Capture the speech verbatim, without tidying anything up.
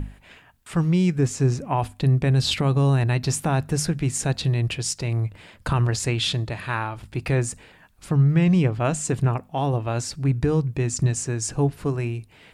For me, this has often been a struggle, and I just thought this would be such an interesting conversation to have, because for many of us, if not all of us, we build businesses hopefully